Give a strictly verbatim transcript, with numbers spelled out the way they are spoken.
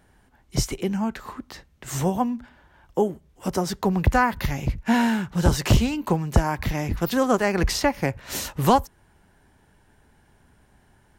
Is de inhoud goed? De vorm? Oh, wat als ik commentaar krijg? Wat als ik geen commentaar krijg? Wat wil dat eigenlijk zeggen? Wat